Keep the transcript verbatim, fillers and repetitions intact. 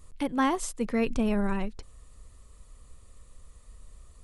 At last the great day arrived.